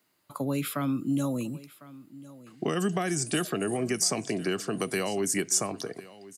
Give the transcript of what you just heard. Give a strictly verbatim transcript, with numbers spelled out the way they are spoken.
away from knowing. Well, everybody's different. Everyone gets something different, but they always get something.